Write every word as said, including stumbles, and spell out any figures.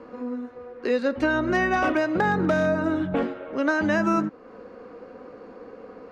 There's a time that I remember when I never